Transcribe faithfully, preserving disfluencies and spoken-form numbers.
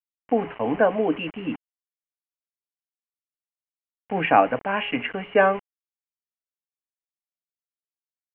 不同的目的地。不少的巴士车厢，